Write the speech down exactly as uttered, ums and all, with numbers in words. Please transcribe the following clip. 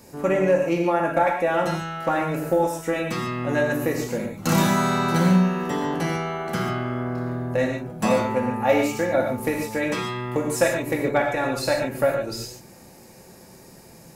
Putting the E minor back down, playing the fourth string and then the fifth string. Then open A string, open fifth string, put the second finger back down the second fret of the